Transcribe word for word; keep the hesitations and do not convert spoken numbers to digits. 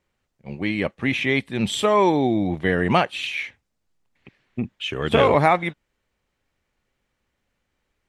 And we appreciate them so very much. Sure do. So how have you